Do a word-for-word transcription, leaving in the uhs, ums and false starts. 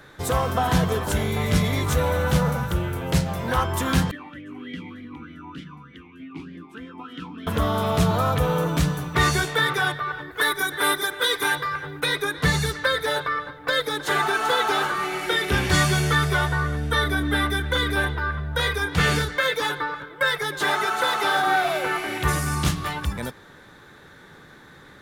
Told by the teacher not to mother. Be good, be good, be good, be good, be good, be good, be good, be good, be good, be good, be good, be good, be good, be good, be good, be good, be good, be good, be good, be good, be good, be good, be good, be good.